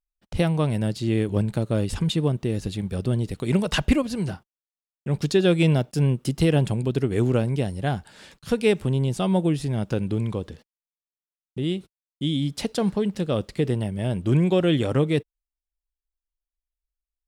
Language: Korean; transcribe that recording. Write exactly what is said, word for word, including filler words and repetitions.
태양광 에너지의 원가가 삼십 원대에서 지금 몇 원이 됐고 이런 거 다 필요 없습니다. 이런 구체적인 어떤 디테일한 정보들을 외우라는 게 아니라 크게 본인이 써먹을 수 있는 어떤 논거들이 이, 이 채점 포인트가 어떻게 되냐면 논거를 여러 개